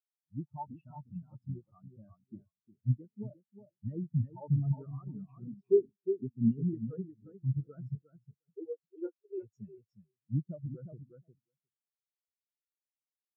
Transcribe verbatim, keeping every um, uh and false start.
You call the shots and listen to your podcast here. And guess what? Now you can call them under audio insurance too. With the name of your trade from Progressive. It works just the same. You tell Progressive.